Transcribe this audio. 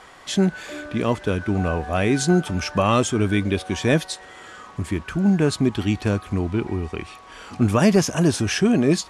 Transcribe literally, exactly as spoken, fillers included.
die auf der Donau reisen, zum Spaß oder wegen des Geschäfts. Und wir tun das mit Rita Knobel-Ulrich. Und weil das alles so schön ist,